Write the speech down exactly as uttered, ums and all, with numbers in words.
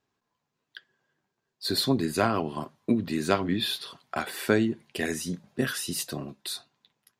Ce sont des arbres ou des arbustes à feuilles quasi persistantes.